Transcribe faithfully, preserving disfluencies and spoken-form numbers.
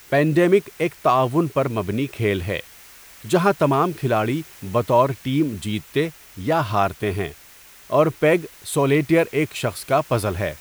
Pandemic ایک تعاون پر مبنی کھیل ہے جہاں تمام کھلاڑی بطور ٹیم جیتتے یا ہارتے ہیں، اور پیگ سولیٹیئر ایک شخص کا پزل ہے۔